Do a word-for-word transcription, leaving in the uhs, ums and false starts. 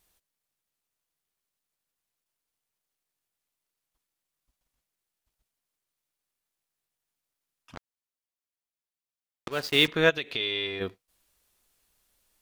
Algo así, fíjate que